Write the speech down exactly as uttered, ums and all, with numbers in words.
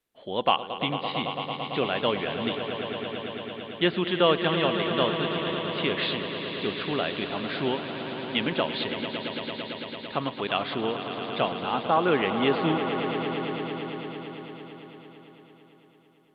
火把、兵器就来到园里。耶稣知道将要临到自己的一切事，就出来对他们说：“你们找谁？”他们回答说：“找拿撒勒人耶稣。”